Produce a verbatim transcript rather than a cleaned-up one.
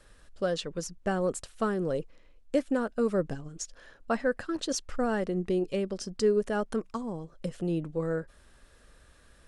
Pleasure was balanced finely, if not overbalanced, by her conscious pride in being able to do without them all, if need were.